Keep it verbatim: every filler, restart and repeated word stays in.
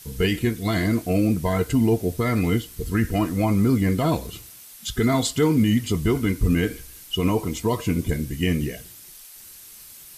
Vacant land owned by two local families for three point one million dollars. This canal still needs a building permit, so no construction can begin yet.